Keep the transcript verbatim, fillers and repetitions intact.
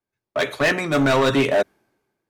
By claiming the melody as